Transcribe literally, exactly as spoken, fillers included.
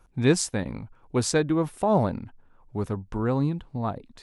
This thing was said to have fallen with a brilliant light.